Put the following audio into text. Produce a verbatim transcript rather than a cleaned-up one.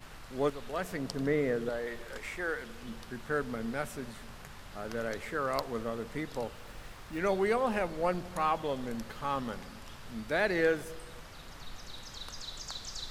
was a blessing to me as I share, prepared my message uh, that I share out with other people. You know, we all have one problem in common, and that is